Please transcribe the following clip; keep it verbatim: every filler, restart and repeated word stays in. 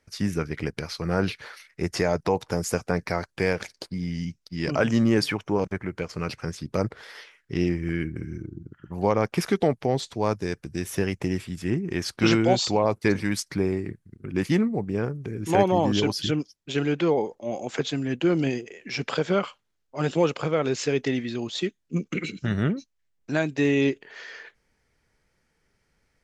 sympathises avec les personnages et tu adoptes un certain caractère qui, qui est Mhm. aligné surtout avec le personnage principal. Et euh, voilà, qu'est-ce que t'en penses, toi, des, des séries télévisées? Est-ce Je que pense, toi, t'es juste les, les films ou bien des séries non, non, télévisées j'aime, aussi? j'aime, j'aime les deux. En, en fait, j'aime les deux, mais je préfère, honnêtement, je préfère les séries télévisées aussi. Mhm. L'un des,